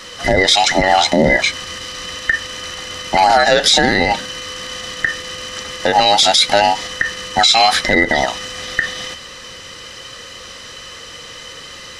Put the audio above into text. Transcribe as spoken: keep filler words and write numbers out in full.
Nu sitter jag snart. Jag har ett syn. Ett näsaspen och saftudar.